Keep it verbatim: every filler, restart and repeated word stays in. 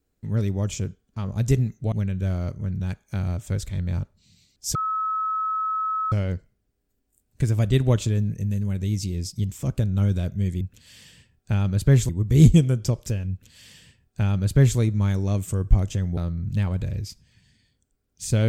really watched it. Um, I didn't watch when it uh, when that uh, first came out. So, so because if I did watch it in, in then one of these years, you'd fucking know that movie. Um, especially would be in the top ten. Um, especially my love for Park Chan-wook um, nowadays. So